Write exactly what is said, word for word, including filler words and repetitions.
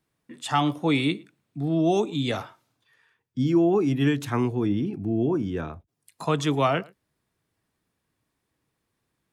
장호이 무오이야. 이오일일 장호이 무오이야. 거지괄